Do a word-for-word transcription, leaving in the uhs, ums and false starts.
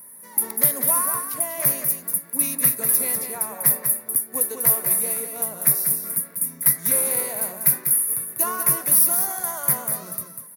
Then why can't we be content, y'all, with the love He gave us? Yeah, God gave His Son.